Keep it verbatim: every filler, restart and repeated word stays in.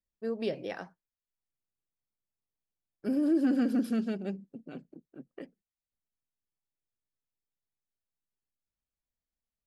View biển đi ạ.